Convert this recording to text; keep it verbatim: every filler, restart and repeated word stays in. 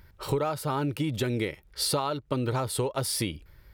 خراسان کی جنگیں سال پندرہ سو اسی